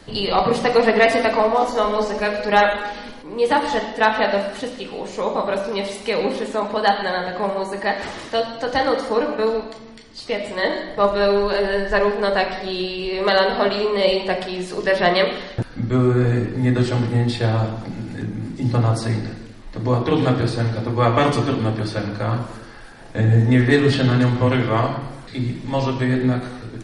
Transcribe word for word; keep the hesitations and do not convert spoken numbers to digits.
I oprócz tego, że gracie taką mocną muzykę, która nie zawsze trafia do wszystkich uszu, po prostu nie wszystkie uszy są podatne na taką muzykę, to, to ten utwór był świetny, bo był zarówno taki melancholijny i taki z uderzeniem. Były niedociągnięcia intonacyjne. To była trudna piosenka, to była bardzo trudna piosenka. Niewielu się na nią porywa i może by jednak